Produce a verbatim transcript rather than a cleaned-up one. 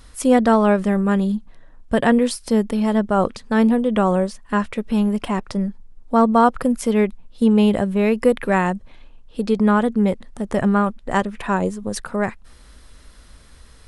see a dollar of their money, but understood they had about nine hundred dollars after paying the captain. While Bob considered he made a very good grab, he did not admit that the amount advertised was correct.